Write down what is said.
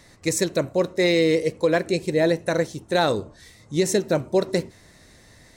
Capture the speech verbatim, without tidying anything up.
que es el transporte escolar que en general está registrado, y es el transporte